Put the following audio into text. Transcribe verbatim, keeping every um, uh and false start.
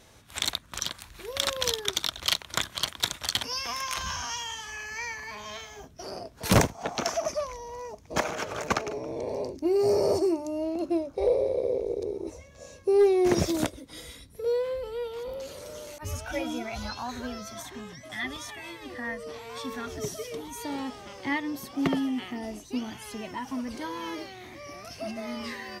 This is crazy right now. All the babies are screaming. Abby's screaming because she felt the seesaw. Adam's screaming because he wants to get back on the dog. And then